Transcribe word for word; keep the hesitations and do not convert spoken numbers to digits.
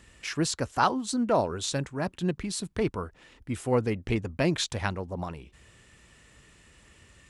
risk a thousand dollars sent wrapped in a piece of paper before they'd pay the banks to handle the money.